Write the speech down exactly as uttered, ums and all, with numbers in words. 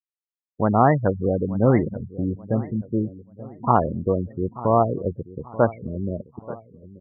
When I have read a million of these sentences, I am going to apply as a professional narrator.